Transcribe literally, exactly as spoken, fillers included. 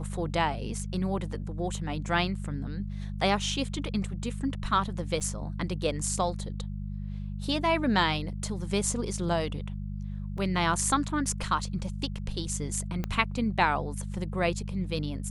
for days in order that the water may drain from them, they are shifted into a different part of the vessel and again salted. Here they remain till the vessel is loaded, when they are sometimes cut into thick pieces and packed in barrels for the greater convenience